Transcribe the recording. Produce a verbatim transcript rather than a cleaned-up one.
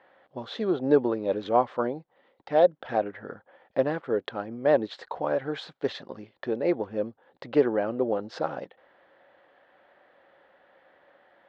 While she was nibbling at his offering, Tad patted her, and after a time managed to quiet her sufficiently to enable him to get around to one side.